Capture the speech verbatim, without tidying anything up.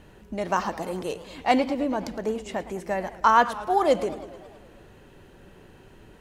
निर्वाह करेंगे। एनडीटीवी मध्य प्रदेश छत्तीसगढ़ आज पूरे दिन